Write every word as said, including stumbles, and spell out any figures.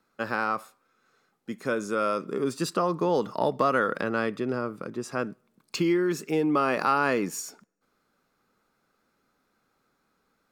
and a half because uh, it was just all gold, all butter, and I didn't have. I just had tears in my eyes.